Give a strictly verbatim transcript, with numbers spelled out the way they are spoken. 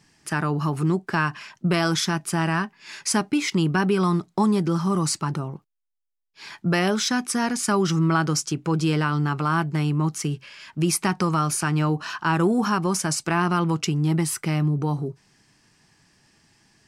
carovho vnuka Belšacara, sa pyšný Babylon onedlho rozpadol. Belšacar sa už v mladosti podieľal na vládnej moci, vystatoval sa ňou a rúhavo sa správal voči nebeskému bohu.